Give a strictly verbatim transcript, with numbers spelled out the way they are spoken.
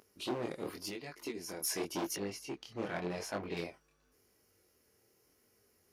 в деле активизации деятельности Генеральной Ассамблеи.